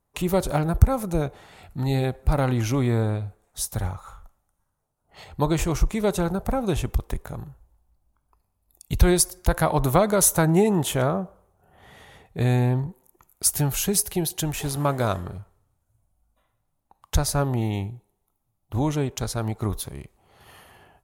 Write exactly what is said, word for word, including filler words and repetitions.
kiwać, ale naprawdę mnie paraliżuje strach. Mogę się oszukiwać, ale naprawdę się potykam. I to jest taka odwaga stanięcia yy, z tym wszystkim, z czym się zmagamy. Czasami dłużej, czasami krócej.